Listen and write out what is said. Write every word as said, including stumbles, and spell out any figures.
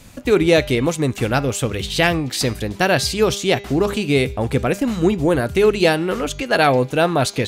La teoría que hemos mencionado sobre Shanks enfrentar a sí o sí a Kurohige, aunque parece muy buena teoría, no nos quedará otra más que